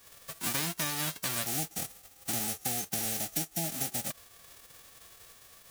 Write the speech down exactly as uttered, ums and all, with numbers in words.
veinte años en la derecha, donde fue telegrafista de carrera.